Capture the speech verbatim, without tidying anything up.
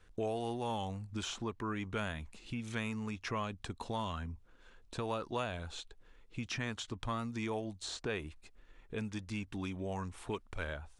All along the slippery bank he vainly tried to climb, till at last he chanced upon the old stake and the deeply worn footpath.